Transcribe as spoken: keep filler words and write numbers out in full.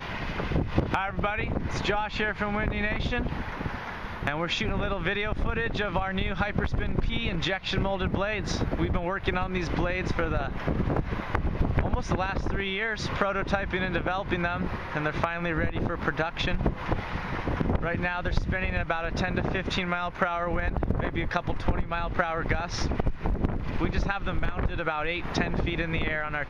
Hi everybody, it's Josh here from Windy Nation, and we're shooting a little video footage of our new Hyperspin P injection molded blades. We've been working on these blades for the almost the last three years, prototyping and developing them, and they're finally ready for production. Right now they're spinning at about a ten to fifteen mile per hour wind, maybe a couple twenty mile per hour gusts. We just have them mounted about eight to ten feet in the air on our